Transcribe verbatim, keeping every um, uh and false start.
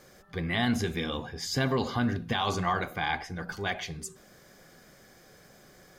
Bonanzaville has several hundred thousand artifacts in their collections.